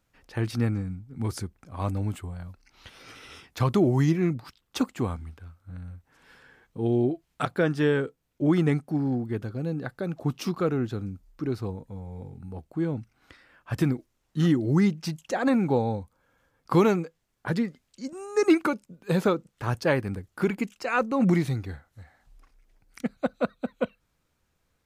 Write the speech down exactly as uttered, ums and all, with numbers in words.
잘 지내는 모습 아 너무 좋아요. 저도 오이를 무척 좋아합니다. 오, 아까 이제 오이 냉국에다가는 약간 고춧가루를 저는 뿌려서 어, 먹고요. 하여튼 이 오이지 짜는 거 그거는 아주 있는 힘껏 해서 다 짜야 된다. 그렇게 짜도 물이 생겨요.